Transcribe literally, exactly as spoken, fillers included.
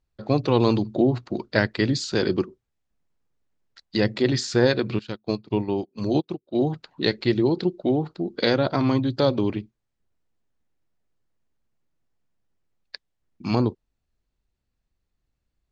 Controlando o corpo é aquele cérebro. E aquele cérebro já controlou um outro corpo, e aquele outro corpo era a mãe do Itadori. Mano,